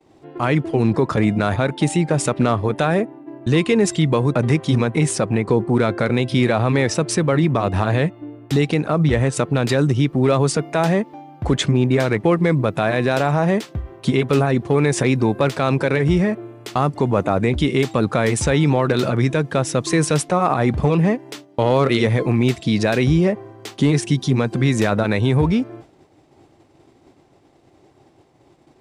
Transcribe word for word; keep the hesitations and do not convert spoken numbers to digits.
IPhone को खरीदना हर किसी का सपना होता है, लेकिन इसकी बहुत अधिक कीमत इस सपने को पूरा करने की राह में सबसे बड़ी बाधा है। लेकिन अब यह सपना जल्द ही पूरा हो सकता है। कुछ मीडिया रिपोर्ट में बताया जा रहा है कि एप्पल आईफोन एस ई दो पर काम कर रही है। आपको बता दें कि एप्पल का एस ई मॉडल अभी तक का सबसे सस्ता आईफोन है और यह उम्मीद की जा रही है कि इसकी कीमत भी ज्यादा नहीं होगी।